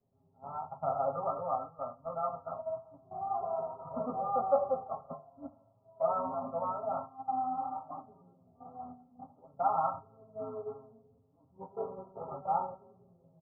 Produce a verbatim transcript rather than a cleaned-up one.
À, đúng rồi, đúng rồi, đúng rồi, nó đó nó đó. Có có bán nha. Quần cá hả? Quần cá.